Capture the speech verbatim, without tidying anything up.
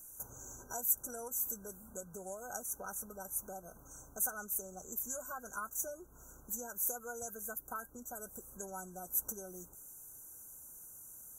as close to the, the door as possible, that's better. That's all I'm saying. Like, if you have an option, if you have several levels of parking, try to pick the one that's clearly